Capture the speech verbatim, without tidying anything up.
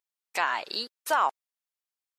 改造